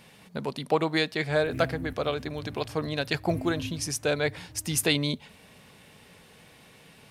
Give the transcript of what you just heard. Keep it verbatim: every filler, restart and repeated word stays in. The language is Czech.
nebo té podobě těch her, tak jak vypadaly ty multiplatformní na těch konkurenčních systémech z té stejné